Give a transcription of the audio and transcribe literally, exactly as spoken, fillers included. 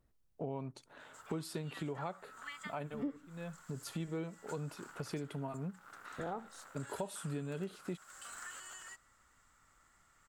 und holst dir ein Kilo Hack, eine Aubergine, eine Zwiebel und passierte Tomaten. Ja. Dann kochst du dir eine richtig